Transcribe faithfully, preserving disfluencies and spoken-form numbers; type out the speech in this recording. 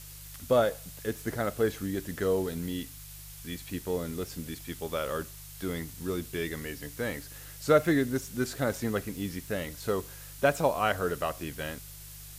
but it's the kind of place where you get to go and meet these people and listen to these people that are doing really big, amazing things. So I figured this this kind of seemed like an easy thing. So that's how I heard about the event.